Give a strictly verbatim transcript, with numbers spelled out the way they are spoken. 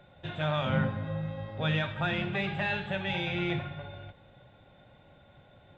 To her, will you kindly tell to me